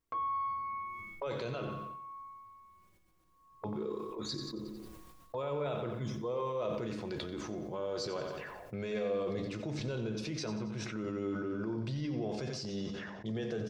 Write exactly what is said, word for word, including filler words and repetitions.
Ouais, Canal. Donc, euh, c'est- Ouais, ouais, Apple plus. Ouais, ouais, ouais, Apple, ils font des trucs de fou. Ouais, ouais, c'est vrai. Mais, euh, mais du coup, au final, Netflix, c'est un peu plus le, le- le lobby où en fait, ils, ils mettent à